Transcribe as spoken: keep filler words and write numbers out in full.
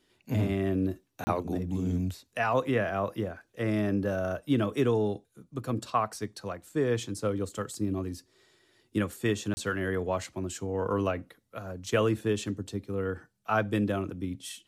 mm. and algal maybe, blooms. Al, yeah, al, yeah, and uh, you know it'll become toxic to like fish, and so you'll start seeing all these, you know, fish in a certain area wash up on the shore, or like uh, jellyfish in particular. I've been down at the beach